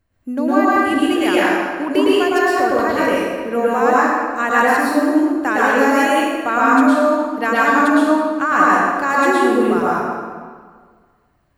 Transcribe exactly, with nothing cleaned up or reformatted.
ᱱᱚᱣᱟ ᱫᱷᱤᱨᱤ ᱨᱮᱭᱟᱜ ᱦᱩᱰᱤᱧ ᱢᱟᱪᱷᱟ ᱴᱚᱴᱷᱟ ᱨᱮ ᱨᱚᱵᱟᱨ, ᱟᱨᱟᱜ ᱥᱩᱱᱩᱢ, ᱛᱟᱞᱮ ᱫᱟᱨᱮ, ᱯᱟᱢ ᱡᱚ, ᱨᱟᱢᱟ ᱡᱚ ᱟᱨ ᱠᱟᱡᱩ ᱧᱩᱨᱩᱢᱟ ᱾